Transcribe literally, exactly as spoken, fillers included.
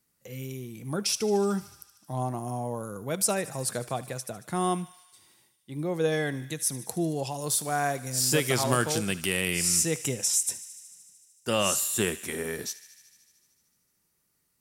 a merch store on our website, hollow sky podcast dot com. You can go over there and get some cool Hollow swag. And sickest merch Cult. in the game. Sickest. The sickest.